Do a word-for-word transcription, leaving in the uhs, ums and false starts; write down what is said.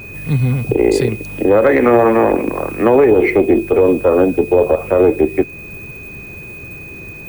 Uh-huh. eh, sí. La verdad que no, no, no veo yo que prontamente pueda pasar de que